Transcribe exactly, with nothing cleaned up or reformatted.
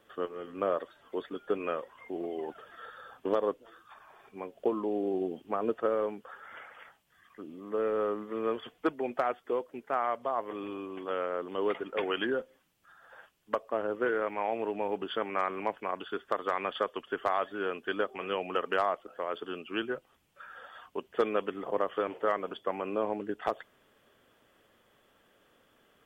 النار وصلت لنا وضرت ما نقولوا معناتها الطب نتاع ستوك نتاع بعض المواد الأولية بقى هذا ما عمره ما هو باش يمنع المصنع باش يسترجع نشاطه بصفة عادية انطلاق من يوم الأربعاء ستة وعشرين جويلية، وتسنى بالحرفاء نتاعنا باش طمناهم اللي تحصل